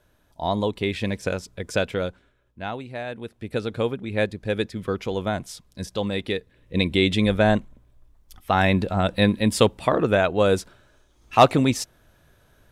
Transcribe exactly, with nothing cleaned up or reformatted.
on location, et cetera. Now we had, with because of COVID, we had to pivot to virtual events and still make it an engaging event. Find uh, and and so part of that was, how can we